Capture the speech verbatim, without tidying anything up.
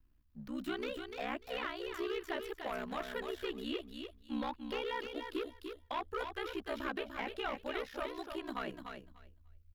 দুজনে একই আইনজীবীর কাছে পরামর্শ নিতে গিয়ে মক্কেল আর উকিল অপ্রত্যাশিতভাবে একে অপরের সম্মুখীন হয়।